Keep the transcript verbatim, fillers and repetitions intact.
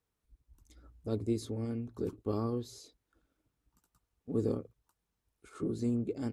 like this one. Click browse without choosing an